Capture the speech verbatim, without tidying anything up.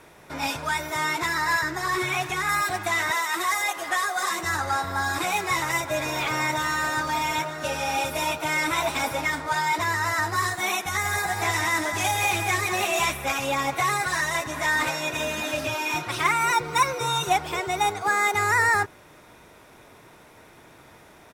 ولا انا ما هجرتك فوانا والله ما ادري على وين جيتها الحزنه ولا ما غدرته جيتني السيا ترى جزاهري جيت حملني بحمل وانا